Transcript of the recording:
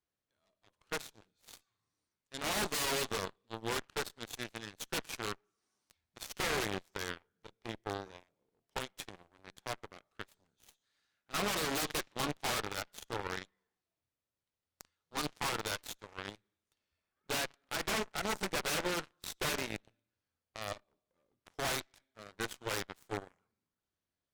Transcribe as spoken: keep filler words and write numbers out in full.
of Christmas. And although the, the word Christmas isn't in Scripture, the story is there that people uh, point to when they talk about Christmas. And I want to look at one part of that story, one part of that story that I don't, I don't think I've ever studied uh, quite uh, this way before.